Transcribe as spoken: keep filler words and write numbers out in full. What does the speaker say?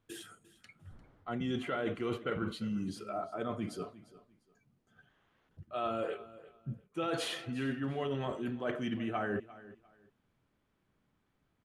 I need to try ghost pepper cheese. Uh, I don't think so. Uh, Dutch, you're you're more than you're likely to be hired.